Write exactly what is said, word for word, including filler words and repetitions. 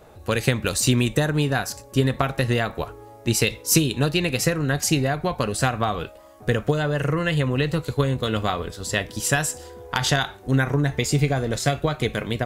Por ejemplo, si mi Thermidask tiene partes de Aqua, dice, sí, no tiene que ser un Axi de Aqua para usar Bubble, pero puede haber runas y amuletos que jueguen con los Bubbles. O sea, quizás haya una runa específica de los Aqua que permita